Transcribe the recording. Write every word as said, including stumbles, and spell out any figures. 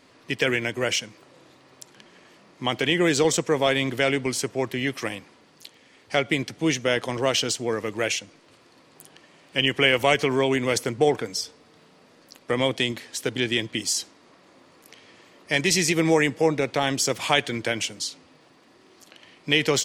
deterring aggression. Montenegro is also providing valuable support to Ukraine, helping to push back on Russia's war of aggression. And you play a vital role in Western Balkans, promoting stability and peace. And this is even more important at times of heightened tensions. NATO's